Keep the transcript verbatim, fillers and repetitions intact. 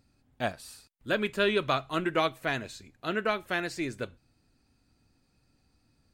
S. Let me tell you about Underdog Fantasy. Underdog Fantasy is the